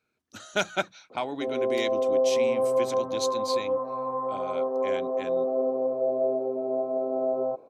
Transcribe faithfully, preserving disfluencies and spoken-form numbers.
How are we going to be able to achieve physical distancing uh, and, and